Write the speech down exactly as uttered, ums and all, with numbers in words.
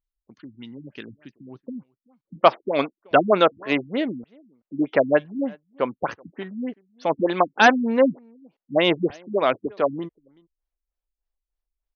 comprise minière qu'elle a plus monté. Parce qu'on dans notre régime, les Canadiens, comme particuliers, sont tellement amenés à investir dans le secteur minier